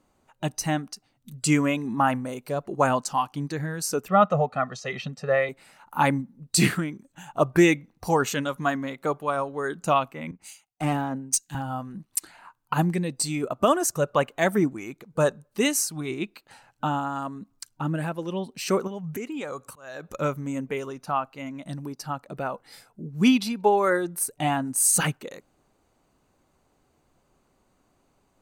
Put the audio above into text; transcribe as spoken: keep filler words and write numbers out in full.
attempt doing my makeup while talking to her. So throughout the whole conversation today, I'm doing a big portion of my makeup while we're talking. And um, I'm going to do a bonus clip like every week. But this week, um, I'm going to have a little short little video clip of me and Bailey talking. And we talk about Ouija boards and psychic.